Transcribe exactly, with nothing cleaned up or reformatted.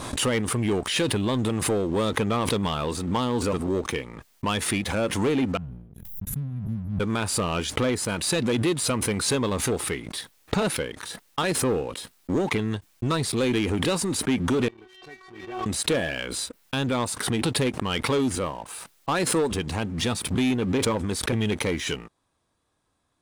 Train from Yorkshire to London for work, and after miles and miles of walking, my feet hurt really bad. The massage place that said they did something similar for feet. Perfect, I thought. Walk in, nice lady who doesn't speak good English takes me downstairs and asks me to take my clothes off. I thought it had just been a bit of miscommunication.